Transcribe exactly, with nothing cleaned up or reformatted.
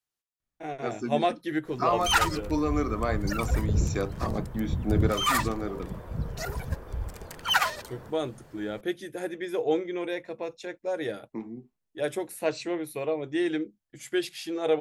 Ha, Nasıl hamak bir gibi hamak kullandın gibi acaba? kullanırdım aynen. Nasıl bir hissiyat? Hamak gibi üstünde biraz uzanırdım. Çok mantıklı ya. Peki hadi bizi on gün oraya kapatacaklar ya. Hı hı. Ya çok saçma bir soru ama diyelim üç beş kişinin